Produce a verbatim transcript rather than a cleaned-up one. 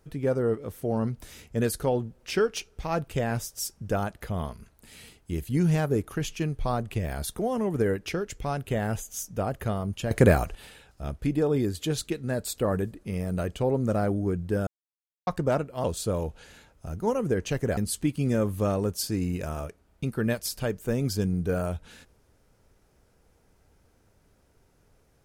put together a forum, and it's called church podcasts dot com. If you have a Christian podcast, go on over there at church podcasts dot com. Check it out. Uh, P. Dilley is just getting that started, and I told him that I would uh, talk about it. Oh, so uh, go on over there, check it out. And speaking of, uh, let's see, uh, Inkernets type things and uh,